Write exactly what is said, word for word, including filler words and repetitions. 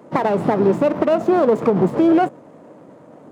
para establecer precio de los combustibles